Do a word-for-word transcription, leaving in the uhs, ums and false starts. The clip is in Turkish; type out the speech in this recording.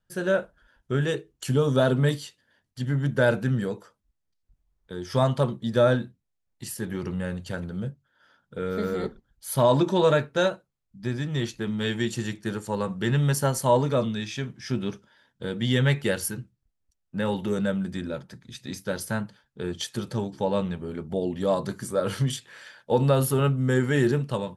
Mesela böyle kilo vermek gibi bir derdim yok. E, şu an tam ideal hissediyorum yani kendimi. E, Hı hı. Sağlık olarak da dedin ya işte meyve içecekleri falan. Benim mesela sağlık anlayışım şudur. E, bir yemek yersin. Ne olduğu önemli değil artık. İşte istersen e, çıtır tavuk falan ya böyle bol yağda kızarmış. Ondan sonra bir meyve yerim tamam.